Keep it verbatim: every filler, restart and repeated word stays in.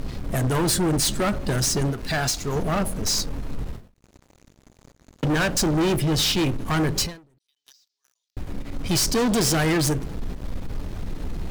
and those who instruct us in the pastoral office. Not to leave his sheep unattended. He still desires that